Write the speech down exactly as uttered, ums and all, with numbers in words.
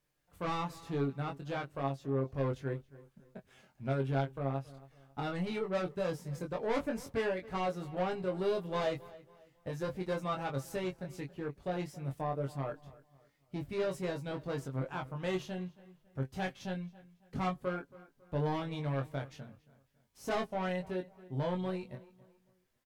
Frost, who, not the Jack Frost who wrote poetry, another Jack Frost, um, and he wrote this. He said, the orphan spirit causes one to live life as if he does not have a safe and secure place in the Father's heart. He feels he has no place of affirmation, protection, comfort, belonging, or affection. Self-oriented, lonely, and